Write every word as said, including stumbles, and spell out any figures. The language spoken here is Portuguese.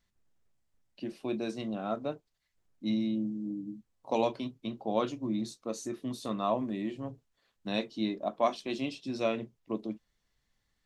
que foi desenhada e coloca em, em código isso para ser funcional mesmo, né? Que a parte que a gente design